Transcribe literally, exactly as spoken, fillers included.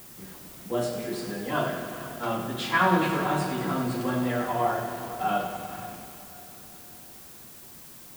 less intrusive than the other. Um, the challenge for us becomes when there are uh,